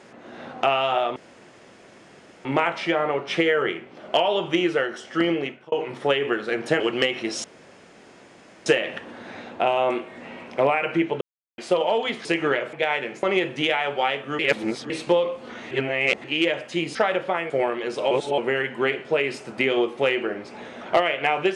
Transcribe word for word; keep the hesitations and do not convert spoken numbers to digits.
Um, Macchiato cherry. All of these are extremely potent flavors, and ten would make you sick. Um, a lot of people don't. So always cigarette guidance. Plenty of D I Y groups on Facebook. In the E F T, try to find forum is also a very great place to deal with flavorings. All right, now this